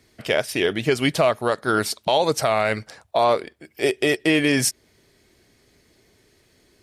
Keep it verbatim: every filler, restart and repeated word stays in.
podcast here because we talk Rutgers all the time. Uh, it, it, it is